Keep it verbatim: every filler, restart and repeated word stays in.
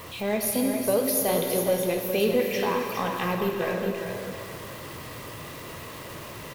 Harrison both said it was their favorite track on Abbey Road.